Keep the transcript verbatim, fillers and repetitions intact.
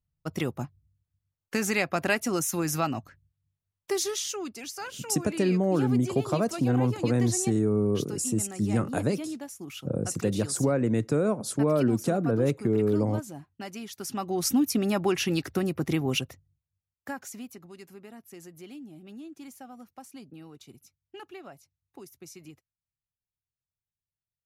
Потрёпа. Ты зря потратила свой звонок. C'est pas tellement le micro-cravate, finalement, le problème, c'est, euh, c'est ce qui vient avec, euh, c'est-à-dire soit l'émetteur, soit le câble avec euh, l'enregistreur. Надеюсь, что смогу уснуть, и меня больше никто не потревожит. Как Светик будет выбираться из отделения, меня интересовало в последнюю очередь. Наплевать, пусть посидит.